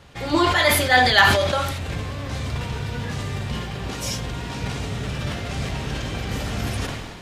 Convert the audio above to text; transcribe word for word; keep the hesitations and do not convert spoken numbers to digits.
Muy parecido al de la foto.